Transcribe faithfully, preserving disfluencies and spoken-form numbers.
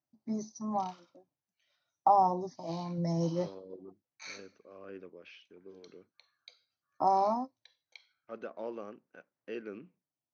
Bir isim vardı. A'lı falan, M'li. A'lı. Evet, A ile başlıyor, doğru. A. Hadi Alan, Alan.